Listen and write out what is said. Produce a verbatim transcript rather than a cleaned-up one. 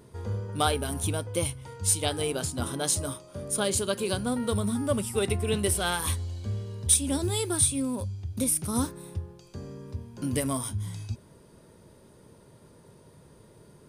毎晩決まって白縫い橋の話の最初だけが何度も何度も聞こえてくるんでさ。白縫い橋をですか？でも